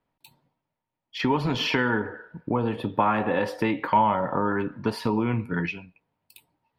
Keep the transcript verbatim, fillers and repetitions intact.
She wasn't sure whether to buy the estate car or the saloon version.